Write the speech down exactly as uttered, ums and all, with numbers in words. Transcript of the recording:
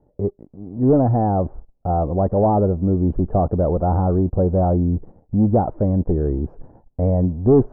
it, you're going to have, uh, like a lot of the movies we talk about with a high replay value, you've got fan theories. And this